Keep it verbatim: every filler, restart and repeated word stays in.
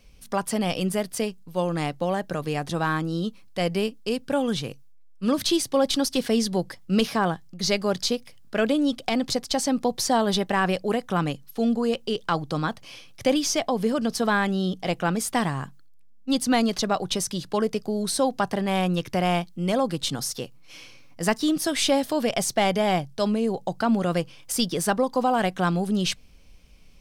V placené inzerci volné pole pro vyjadřování, tedy i pro lži. Mluvčí společnosti Facebook Michal Gřegorčik pro deník N před časem popsal, že právě u reklamy funguje i automat, který se o vyhodnocování reklamy stará. Nicméně třeba u českých politiků jsou patrné některé nelogičnosti. Zatímco šéfovi S P D Tomiu Okamurovi síť zablokovala reklamu, v níž